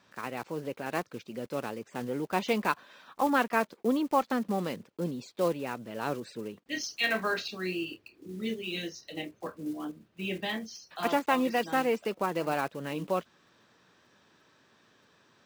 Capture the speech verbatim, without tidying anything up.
care a fost declarat câștigător Alexandru Lukashenko, au marcat un important moment în istoria Belarusului. Această aniversare este cu adevărat una importantă.